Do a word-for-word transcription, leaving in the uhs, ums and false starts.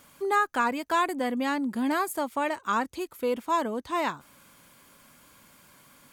તેમના કાર્યકાળ દરમિયાન ઘણા સફળ આર્થિક ફેરફારો થયા.